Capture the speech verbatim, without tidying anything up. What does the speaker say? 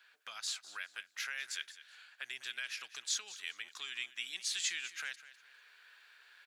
Bus Rapid Transit, an international consortium including the Institute of Transport.